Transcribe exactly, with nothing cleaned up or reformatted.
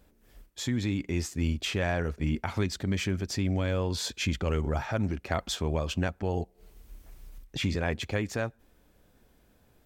Susie is the chair of the Athletes Commission for Team Wales. She's got over one hundred caps for Welsh netball. She's an educator.